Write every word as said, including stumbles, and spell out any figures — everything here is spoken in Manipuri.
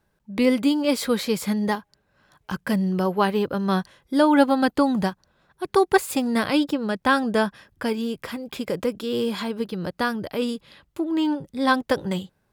ꯕꯤꯜꯗꯤꯡ ꯑꯦꯁꯣꯁꯤꯌꯦꯁꯟꯗ ꯑꯀꯟꯕ ꯋꯥꯔꯦꯞ ꯑꯃ ꯂꯧꯔꯕ ꯃꯇꯨꯡꯗ ꯑꯇꯣꯞꯄꯁꯤꯡꯅ ꯑꯩꯒꯤ ꯃꯇꯥꯡꯗ ꯀꯔꯤ ꯈꯟꯈꯤꯒꯗꯒꯦ ꯍꯥꯏꯕꯒꯤ ꯃꯇꯥꯡꯗ ꯑꯩ ꯄꯨꯛꯅꯤꯡ ꯂꯥꯡꯇꯛꯅꯩ꯫